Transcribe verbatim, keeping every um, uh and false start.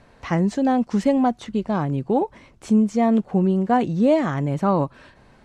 단순한 구색 맞추기가 아니고 진지한 고민과 이해 안에서